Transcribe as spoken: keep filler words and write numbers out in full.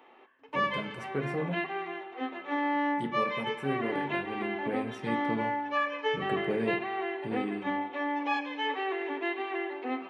por tantas personas y por parte de lo de la delincuencia y todo lo que puede eh,